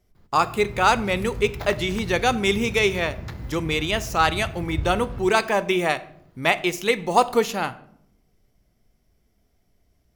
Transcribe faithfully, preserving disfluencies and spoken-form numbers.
ਆਖਿਰਕਾਰ ਮੈਨੂੰ ਇੱਕ ਅਜਿਹੀ ਜਗ੍ਹਾ ਮਿਲ ਹੀ ਗਈ ਹੈ ਜੋ ਮੇਰੀਆਂ ਸਾਰੀਆਂ ਉਮੀਦਾਂ ਨੂੰ ਪੂਰਾ ਕਰਦੀ ਹੈ। ਮੈਂ ਇਸ ਲਈ ਬਹੁਤ ਖੁਸ਼ ਹਾਂ।